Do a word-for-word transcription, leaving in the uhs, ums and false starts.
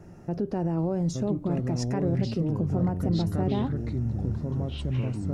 Batuta dagoen software kaskar horrekin konformatzen bazara,